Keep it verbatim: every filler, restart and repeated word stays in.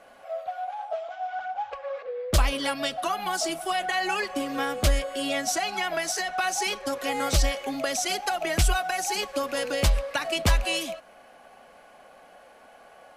Báilame como si fuera la última vez y enséñame ese pasito que no sé, un besito bien suavecito, bebé. Taqui, taqui.